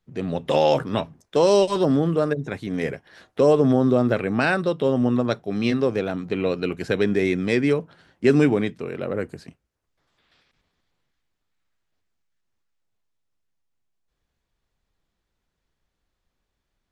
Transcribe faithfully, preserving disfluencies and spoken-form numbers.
de motor, no. Todo mundo anda en trajinera, todo mundo anda remando, todo mundo anda comiendo de, la- de lo, de lo que se vende ahí en medio, y es muy bonito, eh, la verdad que sí.